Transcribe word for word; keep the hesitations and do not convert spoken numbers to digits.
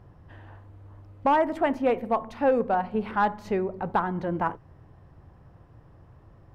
By the twenty-eighth of October, he had to abandon that.